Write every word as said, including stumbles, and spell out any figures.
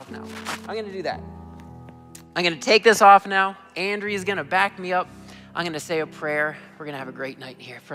now. I'm going to do that. I'm going to take this off now. Andrea's going to back me up. I'm going to say a prayer. We're going to have a great night here.